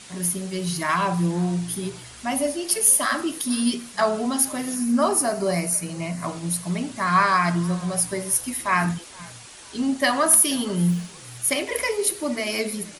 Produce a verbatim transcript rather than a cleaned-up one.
assim, invejável, ou que... Mas a gente sabe que algumas coisas nos adoecem, né? Alguns comentários, algumas coisas que fazem. Então, assim, sempre que a gente puder evitar